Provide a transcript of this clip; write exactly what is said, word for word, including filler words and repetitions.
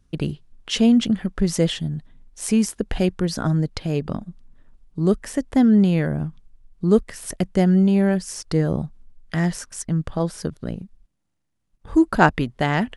Lady, changing her position, sees the papers on the table, looks at them nearer, looks at them nearer still, asks impulsively, "Who copied that?"